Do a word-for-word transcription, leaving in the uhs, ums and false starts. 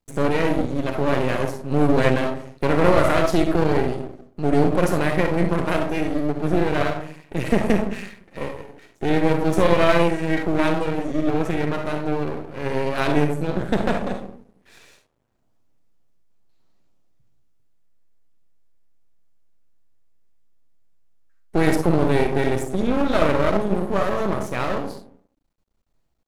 historia y, y la jugabilidad es muy buena. Yo recuerdo cuando estaba chico y murió un personaje muy importante y me puse a llorar. Sí, me puse a llorar y, jugando y, y luego seguí matando eh, aliens, ¿no? Pues como de, del estilo, la verdad no he jugado demasiados.